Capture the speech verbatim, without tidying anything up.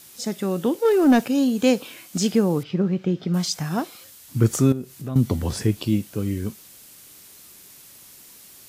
社長、どのような経緯で事業を広げていきました？仏壇と墓石という